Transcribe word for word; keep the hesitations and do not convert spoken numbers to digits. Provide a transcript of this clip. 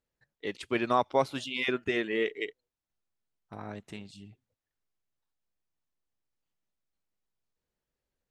Ele, tipo, ele não aposta o dinheiro dele. E- e- Ah, entendi.